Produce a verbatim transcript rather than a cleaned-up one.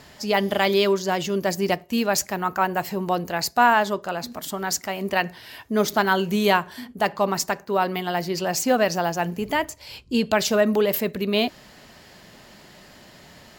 hi ha relleus de juntes directives que no acaben de fer un bon traspàs o que les persones que entren no estan al dia de com està actualment la legislació vers a les entitats, i per això vam voler fer primer